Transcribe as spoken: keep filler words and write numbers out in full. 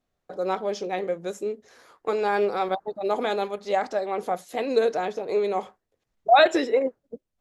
Danach wollte ich schon gar nicht mehr wissen. Und dann, äh, war ich dann noch mehr und dann wurde die Yacht da irgendwann verpfändet. Da habe ich dann irgendwie noch wollte ich irgendwie